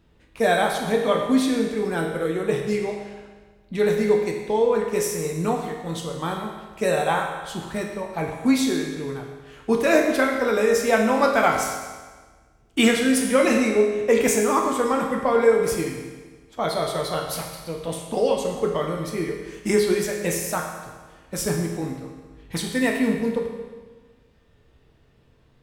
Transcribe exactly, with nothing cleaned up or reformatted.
quedará sujeto al juicio de un tribunal, pero yo les digo, yo les digo que todo el que se enoje con su hermano quedará sujeto al juicio de un tribunal. Ustedes escucharon que la ley decía no matarás. Y Jesús dice, yo les digo, el que se enoja con su hermano es culpable de homicidio. O sea, o sea, o sea, o sea, todos, todos son culpables de homicidio. Y Jesús dice, exacto, ese es mi punto. Jesús tenía aquí un punto